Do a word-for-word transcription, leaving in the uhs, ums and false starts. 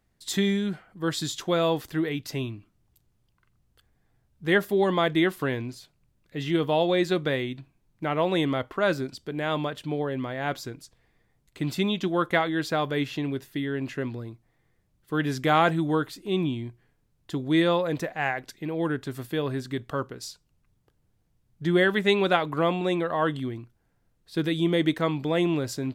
two, verses twelve through eighteen. Therefore, my dear friends, as you have always obeyed, not only in my presence, but now much more in my absence, continue to work out your salvation with fear and trembling. For it is God who works in you to will and to act in order to fulfill his good purpose. Do everything without grumbling or arguing, so that you may become blameless and